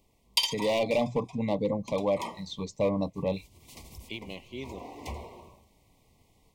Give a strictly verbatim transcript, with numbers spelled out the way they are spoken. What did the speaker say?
Sería gran fortuna ver a un jaguar en su estado natural. Imagino.